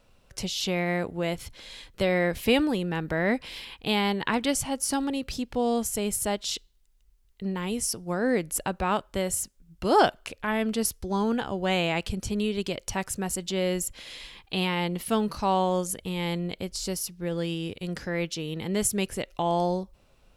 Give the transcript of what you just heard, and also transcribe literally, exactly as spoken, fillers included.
to share with their family member. And I've just had so many people say such nice words about this book. I'm just blown away. I continue to get text messages and phone calls, and it's just really encouraging. And this makes it all